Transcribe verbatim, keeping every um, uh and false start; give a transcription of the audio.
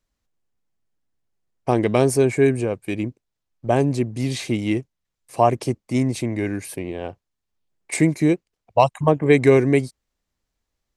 Kanka ben sana şöyle bir cevap vereyim. Bence bir şeyi fark ettiğin için görürsün ya. Çünkü bakmak ve görmek